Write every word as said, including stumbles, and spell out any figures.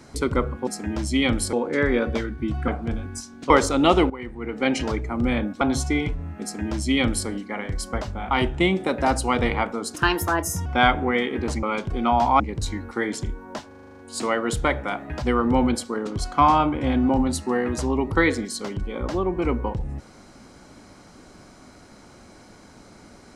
took up a museum, so whole area, there would be five minutes. Of course, another wave would eventually come in. Dynasty, it's a museum, so you gotta expect that. I think that that's why they have those time slots. That way it doesn't, but in all honesty, get too crazy. So I respect that. There were moments where it was calm and moments where it was a little crazy, so you get a little bit of both.